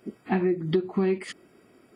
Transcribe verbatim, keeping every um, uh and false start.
avec de quoi écrire.